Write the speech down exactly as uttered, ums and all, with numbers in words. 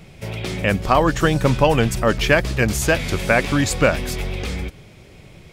And powertrain components are checked and set to factory specs.